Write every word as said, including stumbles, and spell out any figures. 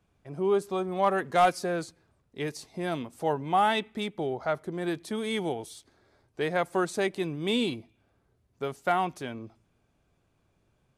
And who is the living water? God says it's Him. For my people have committed two evils. They have forsaken me, the fountain